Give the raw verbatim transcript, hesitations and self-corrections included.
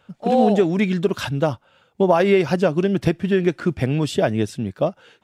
그러면 어. 이제 우리 길대로 간다. 뭐 와이에이 하자. 그러면 대표적인 게 그 백모 씨 아니겠습니까?